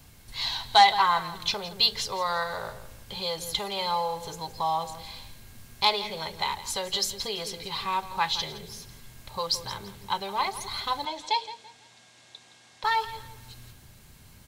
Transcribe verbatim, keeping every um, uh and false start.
But um, trimming beaks or his toenails, his little claws, anything like that. So just please, if you have questions, post them. Otherwise, have a nice day. Bye.